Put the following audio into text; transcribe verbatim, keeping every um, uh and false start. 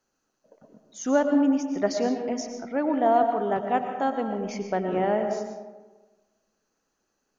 Su administración es regulada por la Carta de Municipalidades.